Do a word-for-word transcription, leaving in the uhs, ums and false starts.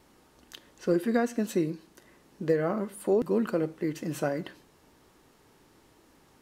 So if you guys can see, there are four gold color plates inside.